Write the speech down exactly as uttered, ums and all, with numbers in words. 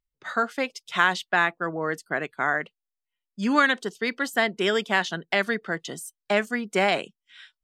perfect cashback rewards credit card. You earn up to three percent daily cash on every purchase, every day.